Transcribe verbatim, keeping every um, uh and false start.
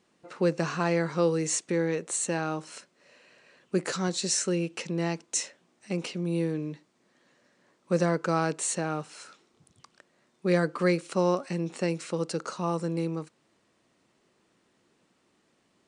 with the higher Holy Spirit self, we consciously connect and commune with our God self. We are grateful and thankful to call the name of